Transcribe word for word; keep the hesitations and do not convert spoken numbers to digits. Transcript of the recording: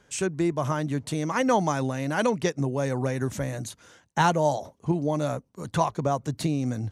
should be behind your team. I know my lane. I don't get in the way of Raider fans at all who want to talk about the team and